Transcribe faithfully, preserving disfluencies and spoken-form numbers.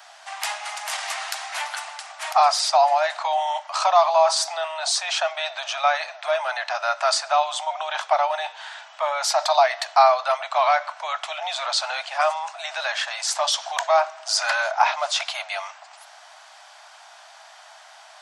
السلام علیکم. ښه راغلاست. نن سې شنبې د جولای دویمه نېټه ده. تاسې دا او زموږ نورې خپرونې په سټلایټ او د امریکا غږ په ټولنیزو رسنیو کې هم لیدلی شئ. ستاسو کوربه زه احمد شکیب یم.